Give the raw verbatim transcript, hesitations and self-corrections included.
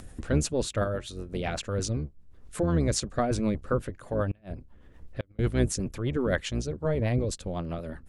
Principal stars of the asterism, forming a surprisingly perfect coronet, have movements in three directions at right angles to one another.